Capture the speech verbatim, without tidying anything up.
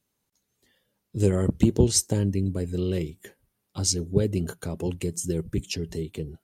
There are people standing by the lake as a wedding couple gets their picture taken.